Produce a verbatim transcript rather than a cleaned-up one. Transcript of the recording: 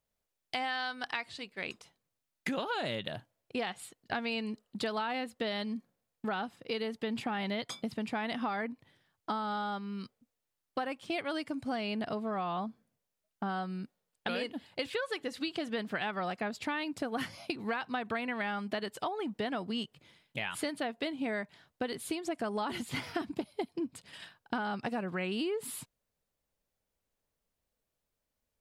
am actually great. Good. Yes. I mean, July has been rough. It has been trying it. It's been trying it hard. Um, but I can't really complain overall. Um, I Good. mean, it feels like this week has been forever. Like I was trying to like wrap my brain around that it's only been a week yeah. since I've been here, but it seems like a lot has happened. Um, I got a raise.